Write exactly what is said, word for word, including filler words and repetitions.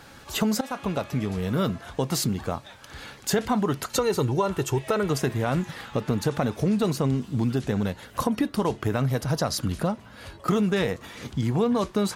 형사사건 같은 경우에는 어떻습니까? 재판부를 특정해서 누구한테 줬다는 것에 대한 어떤 재판의 공정성 문제 때문에 컴퓨터로 배당하지 않습니까? 그런데 이번 어떤